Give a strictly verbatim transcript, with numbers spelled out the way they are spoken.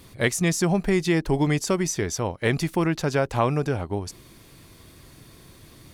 엑스니에스 홈페이지의 도구 및 서비스에서 엠티 포를 찾아 다운로드하고